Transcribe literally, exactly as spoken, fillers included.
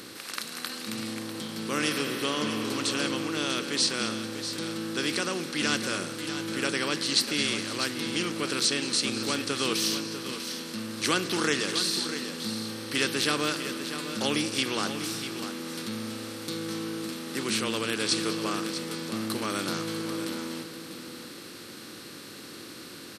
Bona nit a tothom. Començarem amb una peça dedicada a un pirata, un pirata que va existir l'any mil quatre-cents cinquanta-dos. Joan Torrelles piratejava oli i blat. Diu això a l'Havanera, si tot va com ha d'anar.